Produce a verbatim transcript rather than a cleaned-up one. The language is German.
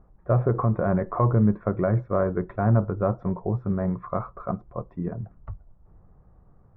Dafür konnte eine Kogge mit vergleichsweise kleiner Besatzung große Mengen Fracht transportieren.